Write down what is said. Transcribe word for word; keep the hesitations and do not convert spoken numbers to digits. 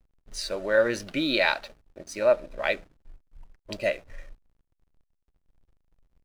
So where is B at? It's the eleventh, right? Okay.